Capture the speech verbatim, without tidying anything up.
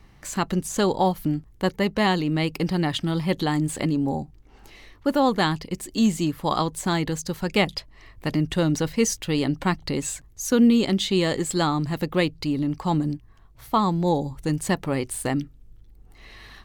happen so often that they barely make international headlines anymore. With all that, it's easy for outsiders to forget that in terms of history and practice, Sunni and Shia Islam have a great deal in common, far more than separates them.